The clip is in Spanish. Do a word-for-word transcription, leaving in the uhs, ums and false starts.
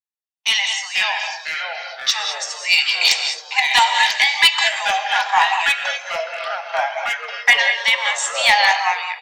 Él estudió, yo no estudié. Entonces él me compró una radio, pero demasiada rabia.